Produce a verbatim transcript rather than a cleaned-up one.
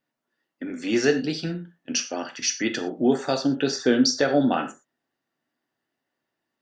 Im Wesentlichen entsprach die spätere Urfassung des Films der Romanvorlage.